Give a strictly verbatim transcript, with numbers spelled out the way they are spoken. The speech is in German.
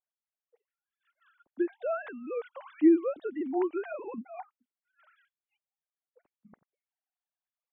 Bis dahin läuft noch viel weiter die Mosel herunter.